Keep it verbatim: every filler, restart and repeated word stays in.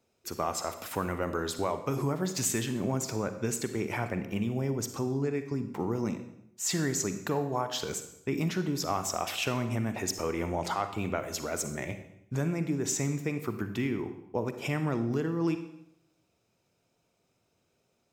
So the Ossoff before November as well. But whoever's decision it was to let this debate happen anyway was politically brilliant. Seriously, go watch this. They introduce Ossoff, showing him at his podium while talking about his resume. Then they do the same thing for Perdue, while the camera literally